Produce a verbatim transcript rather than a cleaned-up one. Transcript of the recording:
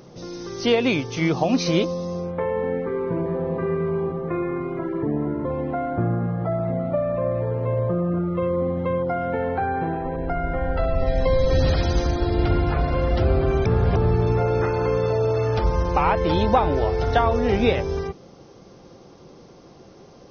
接力举红旗。拔笛忘我朝日月。